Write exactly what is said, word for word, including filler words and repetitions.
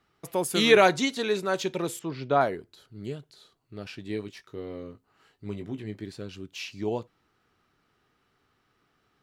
остался... И родители, значит, рассуждают. Нет, наша девочка, мы не будем ей пересаживать чьё-то.